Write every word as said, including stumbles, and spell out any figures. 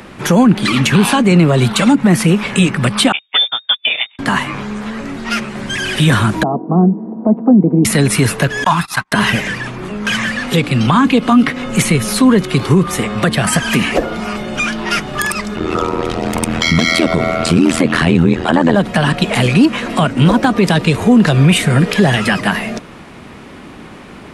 Drone की झुलसा देने वाली चमक में से एक बच्चा आता है। यहाँ तापमान पचपन डिग्री सेल्सियस तक पहुँच सकता है, लेकिन माँ के पंख इसे सूरज की धूप से बचा सकते हैं। बच्चे को झील से खाई हुई अलग अलग तरह की एल्गी और माता पिता के खून का मिश्रण खिलाया जाता है।